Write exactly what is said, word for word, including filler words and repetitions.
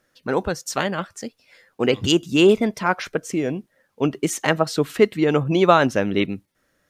Mein Opa ist zweiundachtzig und er geht jeden Tag spazieren und ist einfach so fit, wie er noch nie war in seinem Leben.